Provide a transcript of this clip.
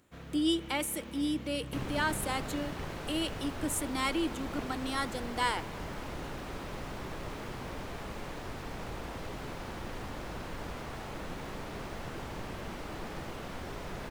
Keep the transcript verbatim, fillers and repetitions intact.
T S ई दे इतिहासै च एह् इक सनैह्‌री जुग मन्नेआ जंदा ऐ।